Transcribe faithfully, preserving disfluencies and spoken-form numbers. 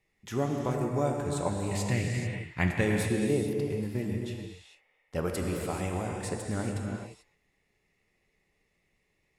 drunk by the workers on the estate and those who lived in the village. There were to be fireworks at night,